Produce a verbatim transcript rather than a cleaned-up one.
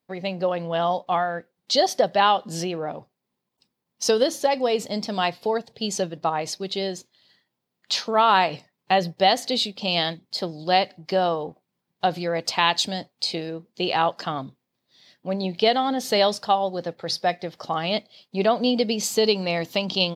everything going well are just about zero. So this segues into my fourth piece of advice, which is try as best as you can to let go of your attachment to the outcome. When you get on a sales call with a prospective client, you don't need to be sitting there thinking,